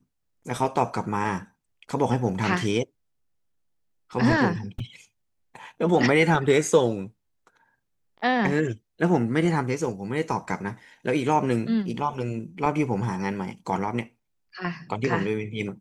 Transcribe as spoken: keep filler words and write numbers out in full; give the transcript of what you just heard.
แล้วเขาตอบกลับมาเขาบอกให้ผมทำเทค่ะสเขาบอกอ่าให้ผมทำเทสแล้วผมไม่ได้ทำเทสส่งอ่าเออแล้วผมไม่ได้ทำเทสส่งผมไม่ได้ตอบกลับนะแล้วอีกรอบหนึ่งอืมอีกรอบหนึ่งรอบที่ผมหางานใหม่ก่อนรอบเนี้ยค่ะก่อนที่ผมค่ะ โดนวีพี